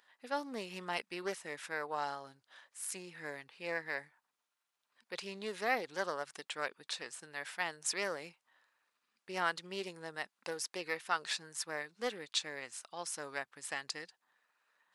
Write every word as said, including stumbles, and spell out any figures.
If only he might be with her for a while and see her and hear her. But he knew very little of the Droitwiches and their friends, really, beyond meeting them at those bigger functions where literature is also represented.